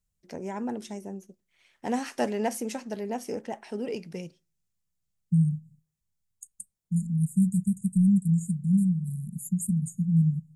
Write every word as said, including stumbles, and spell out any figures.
طب يا عم انا مش عايزه انزل، انا هحضر لنفسي مش هحضر لنفسي، يقول لك لا حضور اجباري. مم. لا، بس انت كده كمان تناسب بين الشخص المسؤول